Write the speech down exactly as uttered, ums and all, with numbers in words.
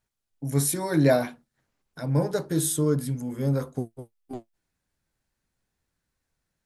você olhar a mão da pessoa desenvolvendo a